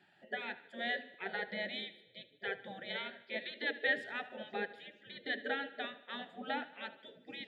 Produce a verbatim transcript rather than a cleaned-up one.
L'État actuel à la dérive dictatoriale que l'U D P S a combattu plus de trente ans en voulant à tout prix